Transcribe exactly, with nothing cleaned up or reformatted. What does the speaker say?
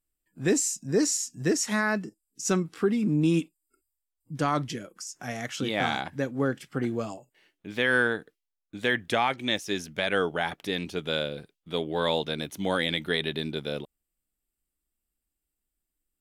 This this this had some pretty neat dog jokes. I actually yeah. thought that worked pretty well. Their their dogness is better wrapped into the the world, and it's more integrated into the